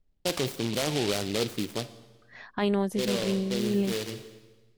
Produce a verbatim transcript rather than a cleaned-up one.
acostumbrado jugando al FIFA, Ay, no, ese es pero qué horrible. chévere.